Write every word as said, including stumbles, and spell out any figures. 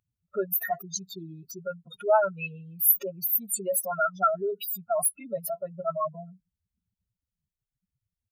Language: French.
pas une stratégie qui est, qui est bonne pour toi, mais si tu investis, tu laisses ton argent là, puis tu y penses plus, ben ça peut être vraiment bon.